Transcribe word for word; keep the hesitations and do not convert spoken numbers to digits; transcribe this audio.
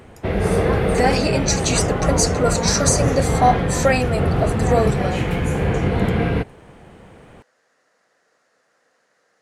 There he introduced the principle of trussing the framing of the roadway.